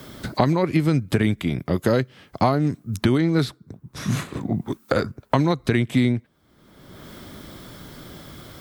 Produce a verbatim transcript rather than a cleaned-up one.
I'm not even drinking, okay? I'm doing this, I'm not drinking